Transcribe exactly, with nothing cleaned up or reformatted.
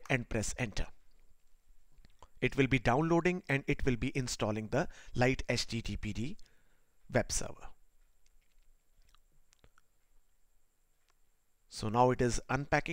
and press enter. It will be downloading and it will be installing the Lite H T T P D web server. So now it is unpacking.